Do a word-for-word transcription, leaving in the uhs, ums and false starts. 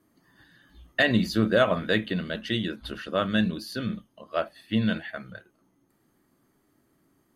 Anegzu daɣen dakken mačči d tuccḍa ma nusem ɣef win nḥemmel.